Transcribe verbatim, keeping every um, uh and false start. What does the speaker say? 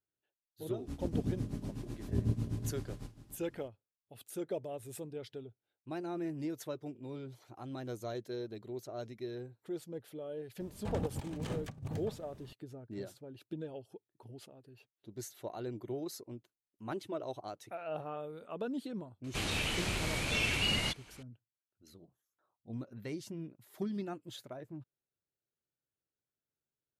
Oder? So. Kommt doch hin. Kommt ungefähr. Circa. Circa. Auf Circa-Basis an der Stelle. Mein Name Neo zwei Punkt null, an meiner Seite der großartige Chris McFly. Ich finde es super, dass du äh, großartig gesagt ja. hast, weil ich bin ja auch großartig. Du bist vor allem groß und manchmal auch artig. Äh, aber nicht immer. Nicht immer sein. So. Um welchen fulminanten Streifen